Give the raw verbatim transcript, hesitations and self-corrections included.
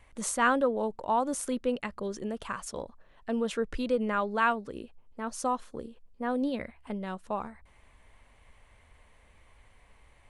The sound awoke all the sleeping echoes in the castle, and was repeated now loudly, now softly, now near, and now far.